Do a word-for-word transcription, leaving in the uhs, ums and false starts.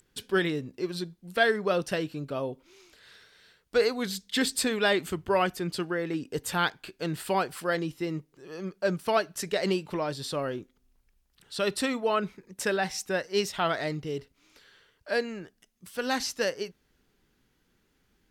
It's brilliant. It was a very well taken goal. But it was just too late for Brighton to really attack and fight for anything, and fight to get an equaliser, sorry. So two one to Leicester is how it ended. And for Leicester, it